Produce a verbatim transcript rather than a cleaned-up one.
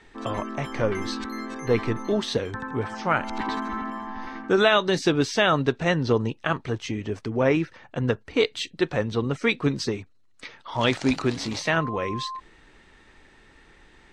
are echoes. They can also refract. The loudness of a sound depends on the amplitude of the wave, and the pitch depends on the frequency. High-frequency sound waves